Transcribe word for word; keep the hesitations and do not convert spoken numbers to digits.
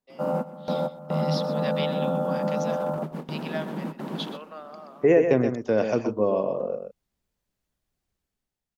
آآ اسمه ده بيل وهكذا، بييجي بقى من برشلونة. هي كانت حقبة